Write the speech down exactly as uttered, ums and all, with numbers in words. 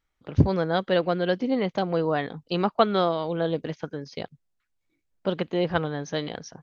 profundo, ¿no? Pero cuando lo tienen está muy bueno. Y más cuando uno le presta atención, porque te dejan una enseñanza.